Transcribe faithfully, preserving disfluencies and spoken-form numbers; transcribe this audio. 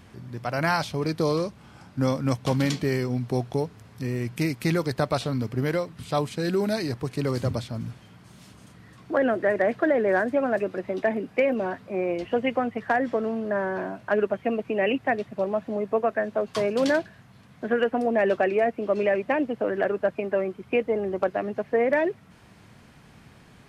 de Paraná sobre todo, no, nos comente un poco eh, qué, qué es lo que está pasando. Primero Sauce de Luna y después qué es lo que está pasando. Bueno, te agradezco la elegancia con la que presentas el tema. Eh, yo soy concejal por una agrupación vecinalista que se formó hace muy poco acá en Sauce de Luna. Nosotros somos una localidad de cinco mil habitantes sobre la ruta ciento veintisiete en el departamento federal.